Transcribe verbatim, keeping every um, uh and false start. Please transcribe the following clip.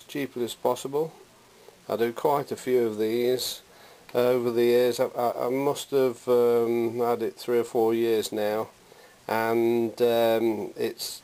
as cheaply as possible. I do quite a few of these uh, over the years. I, I, I must have um, had it three or four years now, and um, it's